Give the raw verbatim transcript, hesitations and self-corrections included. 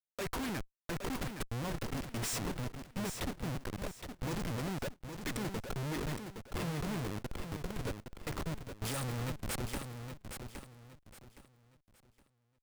ꯑꯩꯈꯣꯏꯅ ꯑꯩꯈꯣꯏꯅ ꯉꯝꯗꯕ ꯏꯁꯤꯡ